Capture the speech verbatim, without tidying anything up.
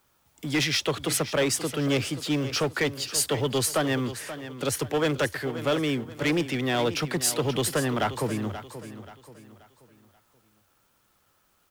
Ježiš, tohto sa pre istotu nechytím, čo keď z toho dostanem, teraz to poviem tak veľmi primitívne, ale čo keď z toho dostanem rakovinu?